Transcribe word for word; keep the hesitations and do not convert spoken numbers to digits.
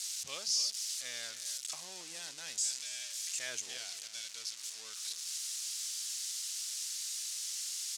Puss and oh yeah, nice. And that, casual. Yeah, and then it doesn't work.